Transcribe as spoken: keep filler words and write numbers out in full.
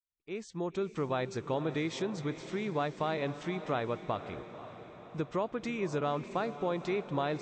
Ace Motel provides accommodations with free Wi-Fi and free private parking. The property is around five point eight miles